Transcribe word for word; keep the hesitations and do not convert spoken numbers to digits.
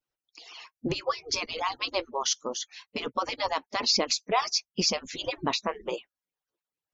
Viuen generalment en boscos, però poden adaptar-se als prats i s'enfilen bastant bé.